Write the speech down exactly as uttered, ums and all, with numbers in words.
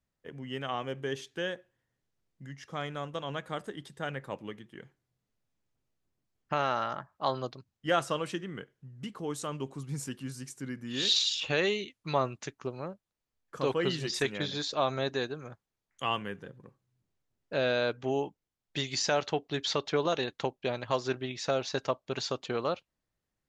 E, bu yeni A M beşte güç kaynağından anakarta iki tane kablo gidiyor. Ha, anladım. Ya sana o şey diyeyim mi? Bir koysan dokuz bin sekiz yüz X üç D'yi Şey mantıklı mı? kafayı yiyeceksin yani. dokuz bin sekiz yüz A M D değil mi? A M D bro. Ee, bu bilgisayar toplayıp satıyorlar ya, top yani hazır bilgisayar setupları satıyorlar.